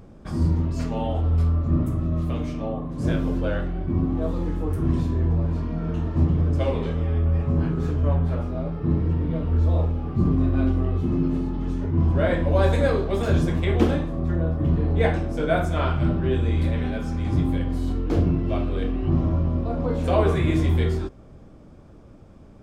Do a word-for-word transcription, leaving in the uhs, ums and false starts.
Small, functional sample player. Yeah, I'm looking forward to restabilizing. Totally. Some problems out now. We got resolved. And that's where I was restricted. Right. Well, I think that was, wasn't that just a cable thing? Turned out to be a cable. Yeah. So that's not really. I mean, that's an easy fix. Luckily. It's always the easy fixes.